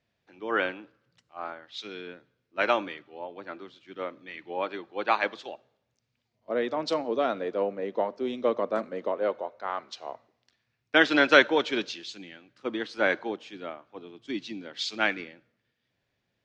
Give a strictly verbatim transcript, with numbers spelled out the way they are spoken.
很多人啊、呃、是来到美國，我想都是覺得美國這個國家還不錯。我哋當中好多人嚟到美國，都應該覺得美國呢個國家唔錯。但是呢，在過去的幾十年，特別是在過去的或者說最近的十來年，